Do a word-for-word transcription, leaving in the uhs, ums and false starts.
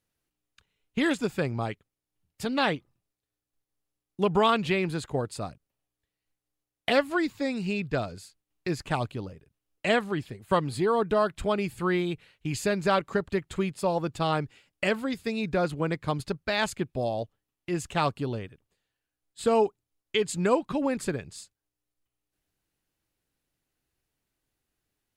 Here's the thing, Mike. Tonight, LeBron James is courtside. Everything he does is calculated. Everything. From Zero Dark twenty-three, he sends out cryptic tweets all the time. Everything he does when it comes to basketball is calculated. So it's no coincidence